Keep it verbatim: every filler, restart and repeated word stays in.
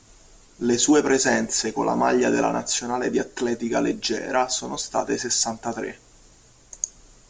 Le sue presenze con la maglia della nazionale di atletica leggera sono state sessantatré.